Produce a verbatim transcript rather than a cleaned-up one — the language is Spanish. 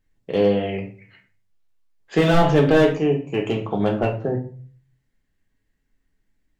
Eh, sí, no, siempre hay que, que, que comentaste.